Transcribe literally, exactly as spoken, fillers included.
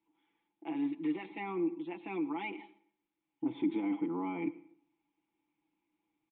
Uh, does, does that sound, does that sound right? That's exactly right.